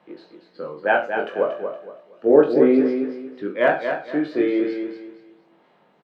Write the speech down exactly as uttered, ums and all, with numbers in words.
So that's the twelve. Four C's, two F's, two C's,